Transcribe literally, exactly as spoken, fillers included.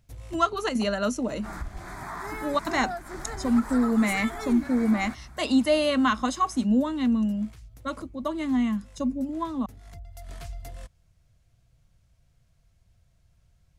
มึงว่ากูใส่สีอะไรแล้วสวยกูว่าแบบชมพูแม้ชมพูแม้แต่อีเจมอ่ะเขาชอบสีม่วงไงมึงแล้วคือกูต้องยังไงอ่ะชมพูม่วงเหรอ